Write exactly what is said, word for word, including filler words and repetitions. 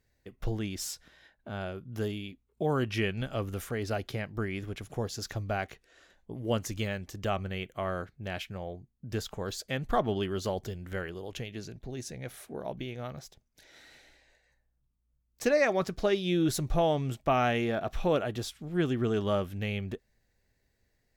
police. Uh, the origin of the phrase "I can't breathe," which of course has come back once again to dominate our national discourse and probably result in very little changes in policing, if we're all being honest. Today I want to play you some poems by a poet I just really, really love named